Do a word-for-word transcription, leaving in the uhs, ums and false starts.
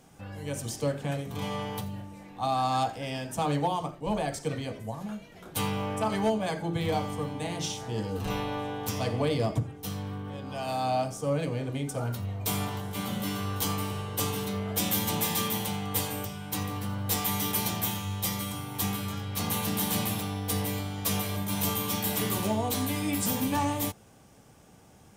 We got some Stark County. Uh, and Tommy Womack, Womack's gonna be up. Womack? Tommy Womack will be up from Nashville, like way up. And uh, so anyway, in the meantime. You want me tonight?